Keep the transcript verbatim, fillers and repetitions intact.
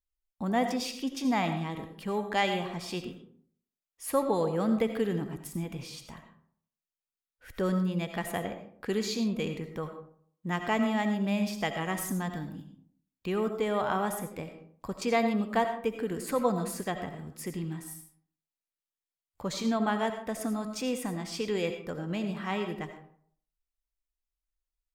同じ敷地内にある教会へ走り、祖母を呼んでくるのが常でした。布団に寝かされ苦しんでいると、中庭に面したガラス窓に両手を合わせてこちらに向かってくる祖母の姿が映ります。腰の曲がったその小さなシルエットが目に入るだけ。